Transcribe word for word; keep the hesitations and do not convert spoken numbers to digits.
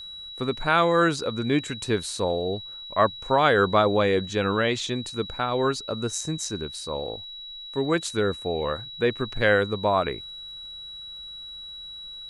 For the powers of the nutritive soul are prior by way of generation to the powers of the sensitive soul, for which, therefore, they prepare the body.